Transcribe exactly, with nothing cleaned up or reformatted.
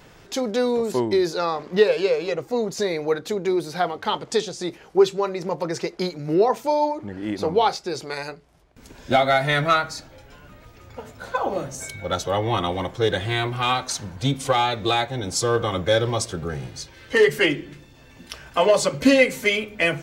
Two dudes is, um, yeah, yeah, yeah, the food scene where the two dudes is having a competition, see which one of these motherfuckers can eat more food. Eat so watch this, man. Y'all got ham hocks? Of course. Well, that's what I want. I want to plate of ham hocks, deep fried, blackened, and served on a bed of mustard greens. Pig feet. I want some pig feet and